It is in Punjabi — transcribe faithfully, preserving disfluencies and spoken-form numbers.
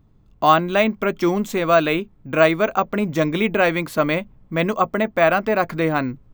ਆਨਲਾਈਨ ਪ੍ਰਚੂਨ ਸੇਵਾ ਲਈ ਡਰਾਈਵਰ ਆਪਣੀ ਜੰਗਲੀ ਡਰਾਈਵਿੰਗ ਸਮੇਂ ਮੈਨੂੰ ਆਪਣੇ ਪੈਰਾਂ 'ਤੇ ਰੱਖਦੇ ਹਨ।